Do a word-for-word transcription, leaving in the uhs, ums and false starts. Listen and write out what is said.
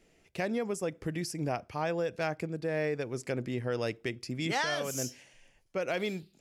Kenya was like producing that pilot back in the day that was going to be her like big T V yes. show. And then, but I mean,